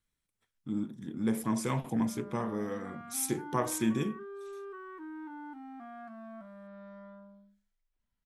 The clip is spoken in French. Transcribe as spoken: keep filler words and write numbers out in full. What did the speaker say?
Les Français ont commencé par, euh, par céder.